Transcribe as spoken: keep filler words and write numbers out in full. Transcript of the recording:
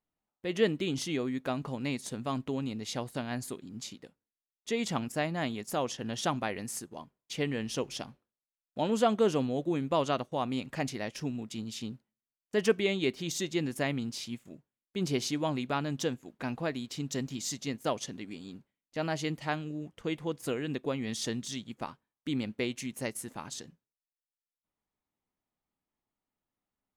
被认定是由于港口内存放多年的硝酸铵所引起的。这一场灾难也造成了上百人死亡，千人受伤。网络上各种蘑菇云爆炸的画面看起来触目惊心，在这边也替事件的灾民祈福，并且希望黎巴嫩政府赶快厘清整体事件造成的原因，将那些贪污推脱责任的官员绳之以法，避免悲剧再次发生。